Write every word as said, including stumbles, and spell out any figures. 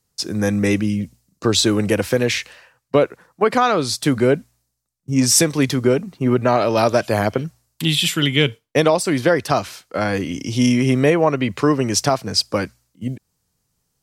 and then maybe pursue and get a finish. But Moicano's too good. He's simply too good. He would not allow that to happen. He's just really good. And also, he's very tough. Uh, he he may want to be proving his toughness, but you,